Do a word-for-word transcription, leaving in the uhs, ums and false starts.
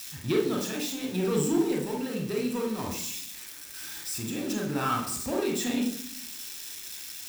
Jednocześnie nie rozumie w ogóle idei wolności. Stwierdziłem, że dla sporej części